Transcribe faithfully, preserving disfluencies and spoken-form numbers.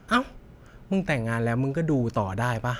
เอ้ามึงแต่งงานแล้วมึงก็ดูต่อได้ปะ